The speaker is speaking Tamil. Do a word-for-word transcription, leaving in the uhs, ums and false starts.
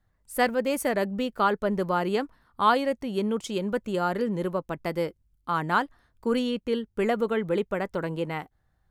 சர்வதேச ரக்பி கால்பந்து வாரியம் ஆயிரத்து எண்ணூற்றி எண்பத்தி ஆறில் நிறுவப்பட்டது, ஆனால் குறியீட்டில் பிளவுகள் வெளிப்படத் தொடங்கின.